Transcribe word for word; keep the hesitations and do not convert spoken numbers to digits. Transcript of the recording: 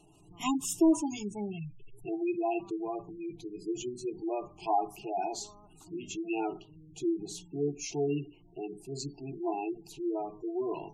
and Stephanie Vernon. And we'd like to welcome you to the Visions of Love podcast, reaching out to the spiritually and physically blind throughout the world.